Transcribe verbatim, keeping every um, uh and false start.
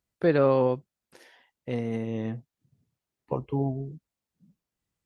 pero eh, por tu